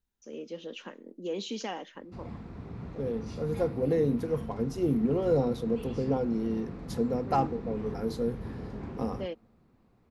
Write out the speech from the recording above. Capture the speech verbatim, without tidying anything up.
所以就是传延续下来传统。对，但是在国内，你这个环境、舆论啊，什么都会让你承担大部分的男生啊。对。